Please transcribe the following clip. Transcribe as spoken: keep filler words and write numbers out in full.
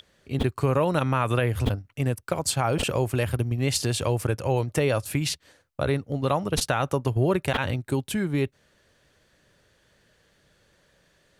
In de coronamaatregelen. In het Katshuis overleggen de ministers over het O M T-advies... waarin onder andere staat dat de horeca en cultuur weer...